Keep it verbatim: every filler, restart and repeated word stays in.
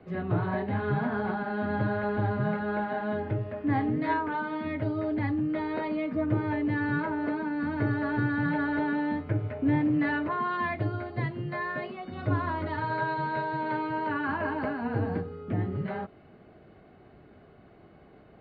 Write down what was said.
ಜಮಾನಾ ನನ್ನ ಹಾಡು ನನ್ನ ಯಜಮಾನ ನನ್ನ ಹಾಡು ನನ್ನ ಯಜಮಾನ ನನ್ನ